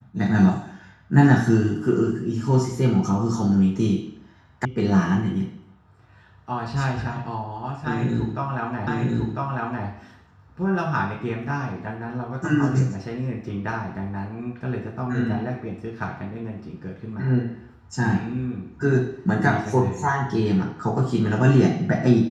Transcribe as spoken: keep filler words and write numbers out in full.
นั่นน่ะหรอนั่นน่ะคือคืออีโคซิสเต็มของเขาคือคอมมูนิตี้เป็นล้านอย่างเงี้ยอ๋อใช่ใช่อ๋อใช่ถูกต้องแล้วไงถูกต้องแล้วไงเพราะเราหาในเกมได้ดังนั้นเราก็ต้องเอาเหรียญมาใช้เงินจริงได้ดังนั้นก็เลยจะต้องมีการแลกเปลี่ยนซื้อขายกันด้วยเงินจริงเกิดขึ้นมาใช่คือเหมือนกับคนสร้างเกมอ่ะเขาก็คิดมาแล้วว่าเหรียญแบบไอ